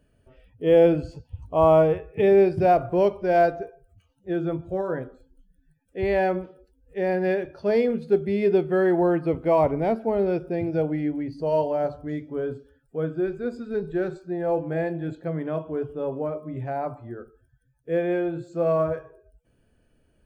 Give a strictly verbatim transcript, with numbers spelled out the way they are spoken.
is uh, is that book that is important, and and it claims to be the very words of God. And that's one of the things that we, we saw last week was was this, this isn't just, you know, men just coming up with uh, what we have here. It is uh,